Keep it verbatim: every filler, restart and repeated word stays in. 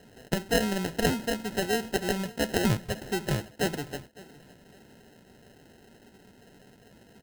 al termine trenta si deve essere rimessa